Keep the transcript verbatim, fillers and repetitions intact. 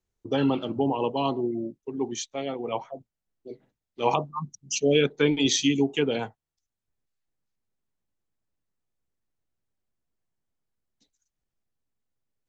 ودايما قلبهم على بعض وكله بيشتغل، ولو حد لو حد عنده شويه التاني يشيله كده يعني.